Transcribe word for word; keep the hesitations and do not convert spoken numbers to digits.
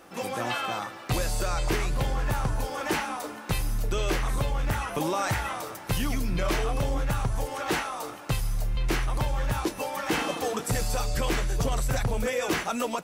But don't stop. Westside B. I'm going out, going out. Thugs. I'm going out for life. You, you know. I'm going out, going out. I'm going out, going out. Up on the tip top coming, trying to stack my mail. I know my